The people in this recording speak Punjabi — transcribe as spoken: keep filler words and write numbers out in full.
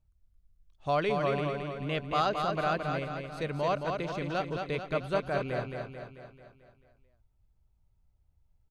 ਹੌਲੀ ਹੌਲੀ ਨੇਪਾਲ ਸਾਮਰਾਜ ਨੇ ਸਿਰਮੌਰ ਅਤੇ ਸ਼ਿਮਲਾ ਉੱਤੇ ਕਬਜ਼ਾ ਕਰ ਲਿਆ।